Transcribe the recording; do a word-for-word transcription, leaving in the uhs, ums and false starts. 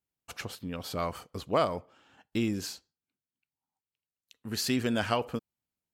trust in yourself as well is receiving the help